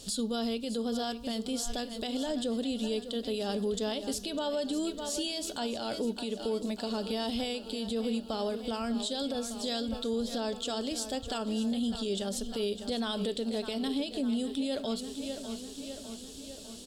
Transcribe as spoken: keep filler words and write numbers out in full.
सूबा है कि दो हज़ार पैंतीस तक पहला जौहरी रिएक्टर तैयार हो जाए। इसके बावजूद C S I R O की रिपोर्ट में कहा गया है कि जौहरी पावर प्लांट जल्द अज जल्द दो हज़ार चालीस तक तामीर नहीं किए जा सकते। जनाब डटन का कहना है कि न्यूक्लियर